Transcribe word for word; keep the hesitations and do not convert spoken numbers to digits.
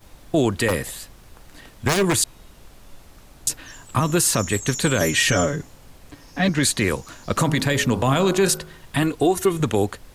or death. Their responses are the subject of today's show. Andrew Steele, a computational biologist and author of the book